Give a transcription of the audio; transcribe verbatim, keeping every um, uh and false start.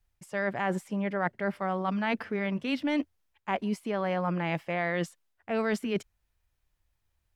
I serve as a Senior Director for Alumni Career Engagement at U C L A Alumni Affairs. I oversee a